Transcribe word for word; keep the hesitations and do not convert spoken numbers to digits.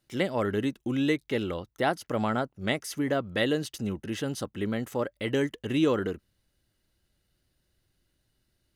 फाटले ऑर्डरींत उल्लेख केल्लो त्याच प्रमाणांत Maxvida balanced nutrition supplement for adult री ऑर्डर कर.